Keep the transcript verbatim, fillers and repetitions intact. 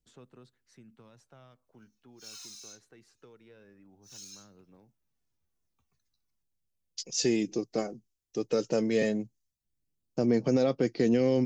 nosotros sin toda esta cultura, sin toda esta historia de dibujos animados, ¿no? Sí, total, total también. También cuando era pequeño